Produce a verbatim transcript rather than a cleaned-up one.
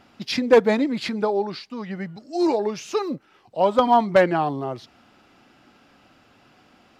içinde benim içimde oluştuğu gibi bir ur oluşsun, o zaman beni anlarsın.